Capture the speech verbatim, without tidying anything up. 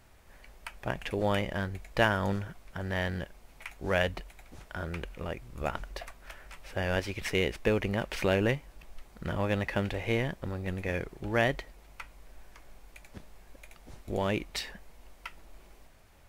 back to white and down, and then red and like that. So as you can see, it's building up slowly. Now we're going to come to here and we're going to go red, white,